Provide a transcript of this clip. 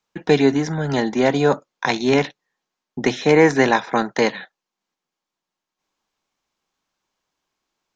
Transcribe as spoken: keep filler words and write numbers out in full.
El periodismo en el diario Ayer de Jerez de la Frontera.